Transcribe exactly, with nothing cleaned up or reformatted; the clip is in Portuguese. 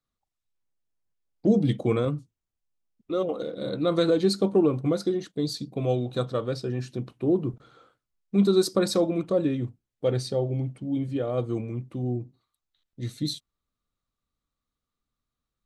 público, né? Não, é, na verdade, esse que é o problema. Por mais que a gente pense como algo que atravessa a gente o tempo todo, muitas vezes parece algo muito alheio, parece algo muito inviável, muito difícil.